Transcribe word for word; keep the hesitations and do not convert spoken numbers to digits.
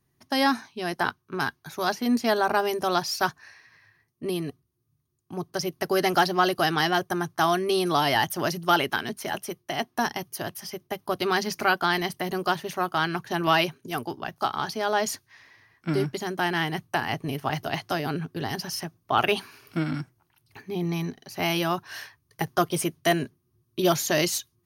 joita mä suosin siellä ravintolassa, niin, mutta sitten kuitenkaan se valikoima ei välttämättä ole niin laaja, että sä voisit valita nyt sieltä sitten, että, että syöt sä sitten kotimaisista raaka-aineista tehdyn kasvisruoka-annoksen vai jonkun vaikka aasialaistyyppisen mm. tai näin, että, että niitä vaihtoehtoja on yleensä se pari. Mm. Niin, niin se ei ole, että toki sitten jos söisi